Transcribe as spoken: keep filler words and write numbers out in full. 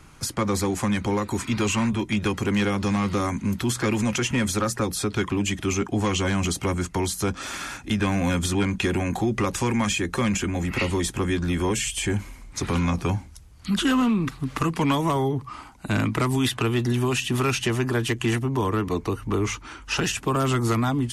Spada zaufanie Polaków i do rządu, i do premiera Donalda Tuska. Równocześnie wzrasta odsetek ludzi, którzy uważają, że sprawy w Polsce idą w złym kierunku. Platforma się kończy, mówi Prawo i Sprawiedliwość. Co pan na to? Ja bym proponował Prawu i Sprawiedliwości wreszcie wygrać jakieś wybory, bo to chyba już sześć porażek za nami.